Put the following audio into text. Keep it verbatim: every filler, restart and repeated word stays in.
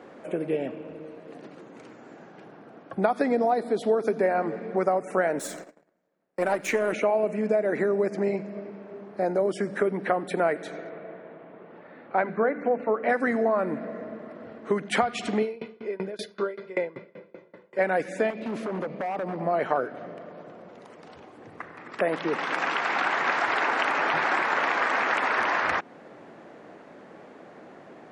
after the game. Nothing in life is worth a damn without friends. And I cherish all of you that are here with me and those who couldn't come tonight. I'm grateful for everyone who touched me in this great game. And I thank you from the bottom of my heart. Thank you.